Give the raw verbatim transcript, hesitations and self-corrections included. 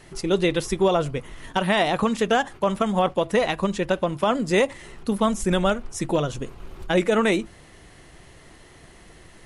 ছিল যে এটার সিকুয়াল আসবে, আর হ্যাঁ এখন সেটা কনফার্ম হওয়ার পথে, এখন সেটা কনফার্ম যে তুফান সিনেমার সিকুয়াল আসবে। আর এই কারণেই